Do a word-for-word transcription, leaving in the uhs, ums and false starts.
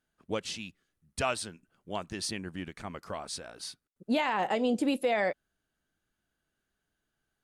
what she doesn't want this interview to come across as. Yeah, I mean, to be fair,